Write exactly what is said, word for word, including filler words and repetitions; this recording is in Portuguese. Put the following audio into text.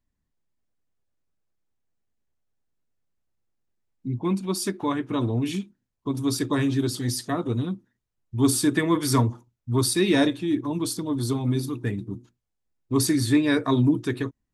Enquanto você corre para longe, quando você corre em direção à escada, né? Você tem uma visão. Você e Eric, ambos têm uma visão ao mesmo tempo. Vocês veem a, a luta que